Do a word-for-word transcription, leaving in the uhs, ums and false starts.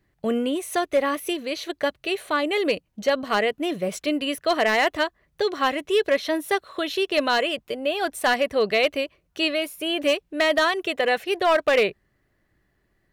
उन्नीस सौ तिरासी विश्व कप के फाइनल में जब भारत ने वेस्टइंडीज़ को हराया था तो भारतीय प्रशंसक खुशी के मारे इतने उत्साहित हो गए थे कि वे सीधे मैदान की तरफ ही दौड़ पड़े।